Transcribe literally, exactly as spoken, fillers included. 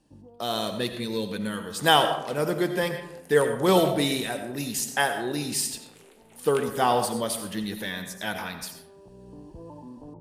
uh, make me a little bit nervous. Now, another good thing, there will be at least, at least thirty thousand West Virginia fans at Heinz Field.